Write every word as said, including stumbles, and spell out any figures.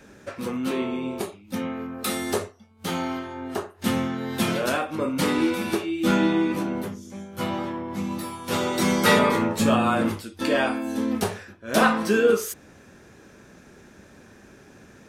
my knees, at my knees. I'm trying to get at this.